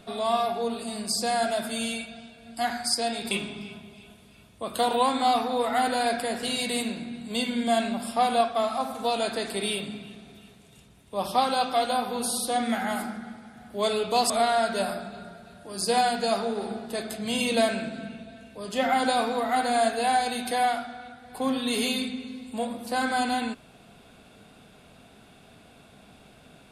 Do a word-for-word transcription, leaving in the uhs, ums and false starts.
الله الإنسان في أحسن تقويم وكرمه على كثير ممن خلق أفضل تكريم، وخلق له السمع والبصر وزاده تكميلا، وجعله على ذلك كله مؤتمنا